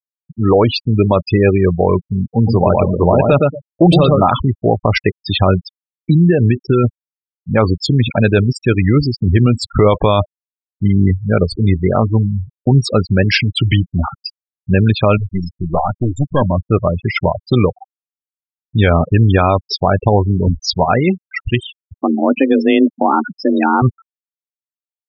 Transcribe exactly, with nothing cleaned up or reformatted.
leuchtende Materie, Wolken und so weiter und so weiter. Und halt nach wie vor versteckt sich halt in der Mitte, ja, so ziemlich einer der mysteriösesten Himmelskörper, die ja das Universum uns als Menschen zu bieten hat. Nämlich halt dieses besagte supermassereiche schwarze Loch. Ja, im Jahr zweitausendzwei, sprich von heute gesehen, vor achtzehn Jahren,